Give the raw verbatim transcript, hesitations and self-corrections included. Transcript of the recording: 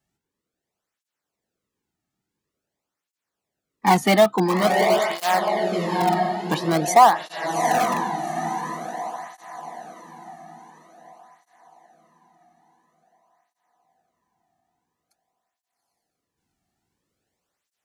Hacerlo como una publicidad personalizada.